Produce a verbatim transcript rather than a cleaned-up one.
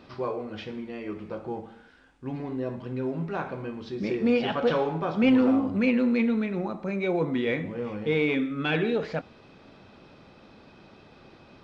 Fuego na cheminée o tutako lumunde aprendeu un placa mesmo se se se facciava un passo. Menu menu menu menu aprendeu bien. E ma lui